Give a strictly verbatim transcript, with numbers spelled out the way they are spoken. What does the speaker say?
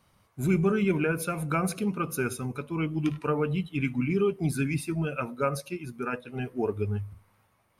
Выборы являются афганским процессом, который будут проводить и регулировать независимые афганские избирательные органы.